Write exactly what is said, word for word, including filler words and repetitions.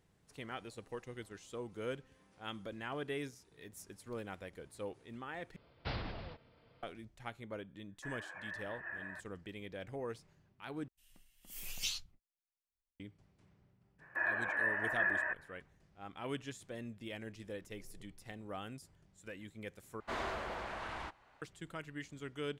came out, the support tokens were so good, um, but nowadays it's it's really not that good. So in my opinion, talking about it in too much detail and sort of beating a dead horse, I would, I would or without boost points, right? Um, I would just spend the energy that it takes to do ten runs so that you can get the first first two contributions are good.